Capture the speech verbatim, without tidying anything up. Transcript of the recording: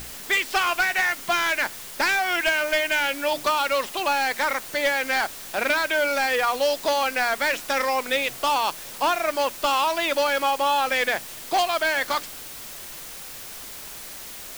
Visa vedenpään! Täydellinen nukahdus tulee Kärppien rädylle ja Lukon Westerholm niittaa armotta alivoimamaalin kolme kaksi.